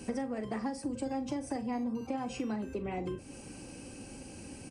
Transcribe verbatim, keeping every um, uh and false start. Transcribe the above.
अर्जावर दहा सूचकांच्या सह्या नव्हत्या अशी माहिती मिळाली.